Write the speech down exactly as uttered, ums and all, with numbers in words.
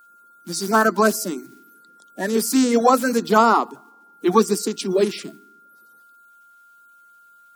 This is not a blessing. And you see, it wasn't the job. It was the situation.